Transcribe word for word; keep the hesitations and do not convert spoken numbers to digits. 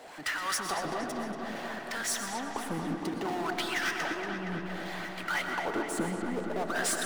Tausend Roboter, das Moog verliebte dort die Strom, die beiden Produzenten oberst